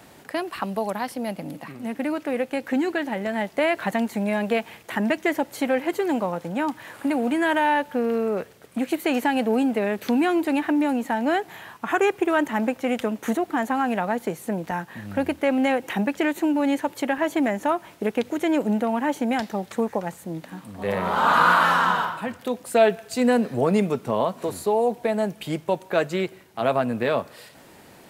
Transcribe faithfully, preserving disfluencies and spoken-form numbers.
반복을 하시면 됩니다. 네, 그리고 또 이렇게 근육을 단련할 때 가장 중요한 게 단백질 섭취를 해주는 거거든요. 근데 우리나라 그 육십 세 이상의 노인들 두 명 중에 한 명 이상은 하루에 필요한 단백질이 좀 부족한 상황이라고 할 수 있습니다. 음. 그렇기 때문에 단백질을 충분히 섭취를 하시면서 이렇게 꾸준히 운동을 하시면 더욱 좋을 것 같습니다. 네. 팔뚝살 찌는 원인부터 또 쏙 빼는 비법까지 알아봤는데요.